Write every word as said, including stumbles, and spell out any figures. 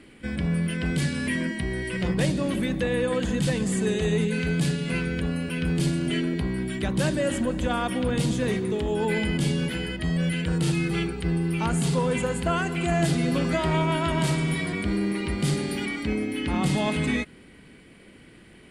Também duvidei, hoje bem sei que até mesmo o diabo enjeitou as coisas daquele lugar. A morte